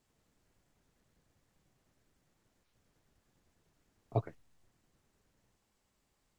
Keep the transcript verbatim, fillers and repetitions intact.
Ok.